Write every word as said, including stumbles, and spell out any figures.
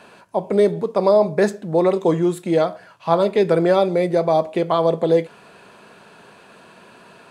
अपने तमाम best bowler को यूज़ किया। हालांकि दरमियान में जब आपके पावर प्ले